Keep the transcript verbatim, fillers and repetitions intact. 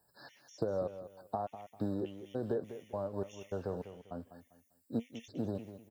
So I'd be a little bit more reserved on eating